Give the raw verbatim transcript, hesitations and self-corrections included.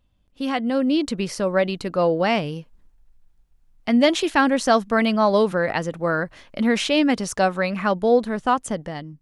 He had no need to be so ready to go away. And then she found herself burning all over, as it were, in her shame at discovering how bold her thoughts had been.